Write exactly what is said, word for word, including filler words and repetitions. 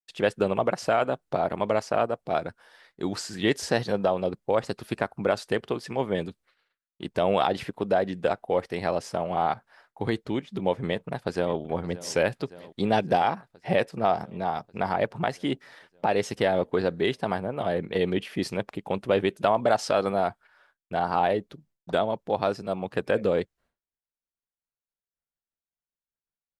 Se estivesse dando uma abraçada, para, uma abraçada, para. Eu- O jeito certo de dar o nó de costa é tu ficar com o braço o tempo todo se movendo. Então, a dificuldade da costa em relação à corretude do movimento, né? Fazer o movimento certo e nadar reto na, na, na raia, por mais que pareça que é uma coisa besta, mas não é, não, é, é meio difícil, né? Porque quando tu vai ver, tu dá uma abraçada na, na raia e tu dá uma porrada assim na mão que até dói.